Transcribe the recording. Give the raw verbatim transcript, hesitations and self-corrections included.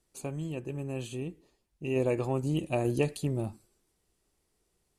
Sa famille a déménagé et elle a grandi à Yakima.